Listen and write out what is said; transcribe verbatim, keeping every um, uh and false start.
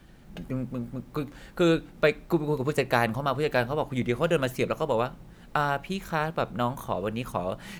คือคือไปคุยคุยกับผู้จัดการเขามาผู้จัดการเขาบอกอยู่ดีเขาเดินมาเสียบแล้วเขาบอกว่าอ่าพี่คะแบบน้องขอวันนี้ขอ